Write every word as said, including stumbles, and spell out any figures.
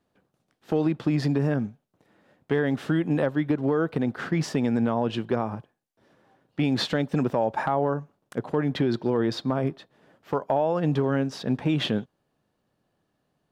fully pleasing to him, bearing fruit in every good work and increasing in the knowledge of God, being strengthened with all power according to his glorious might, for all endurance and patience